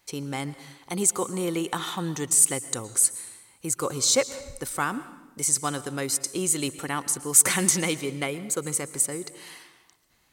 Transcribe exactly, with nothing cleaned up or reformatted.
men, and he's got nearly a hundred sled dogs. He's got his ship, the Fram. This is one of the most easily pronounceable Scandinavian names on this episode.